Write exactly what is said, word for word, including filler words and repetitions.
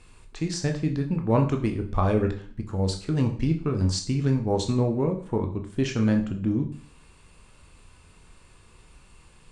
T said he didn't want to be a pirate because killing people and stealing was no work for a good fisherman to do.